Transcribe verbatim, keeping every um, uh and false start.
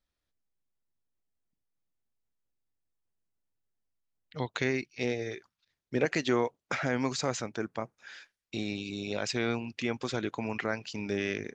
Ok, eh, mira que yo, a mí me gusta bastante el pop y hace un tiempo salió como un ranking de